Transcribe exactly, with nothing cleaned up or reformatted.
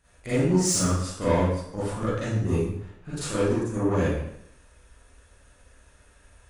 Amy Sand thought of her ending and threw it away.